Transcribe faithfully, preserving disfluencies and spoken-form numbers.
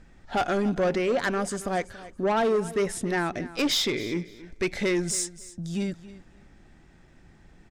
her own body. And I was just like, why is this now an issue? Because you